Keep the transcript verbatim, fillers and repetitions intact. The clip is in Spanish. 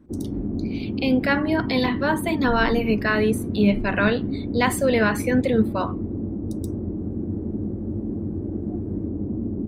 En cambio, en las bases navales de Cádiz y de Ferrol, la sublevación triunfó.